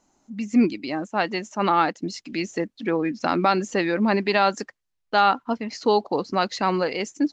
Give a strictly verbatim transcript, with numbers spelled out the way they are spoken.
bizim gibi yani sadece sana aitmiş gibi hissettiriyor o yüzden. Ben de seviyorum. Hani birazcık daha hafif soğuk olsun, akşamları essin.